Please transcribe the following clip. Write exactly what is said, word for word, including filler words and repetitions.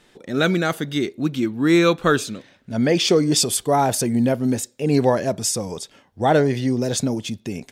And let me not forget, we get real personal. Now make sure you're subscribed so you never miss any of our episodes. Write a review. Let us know what you think.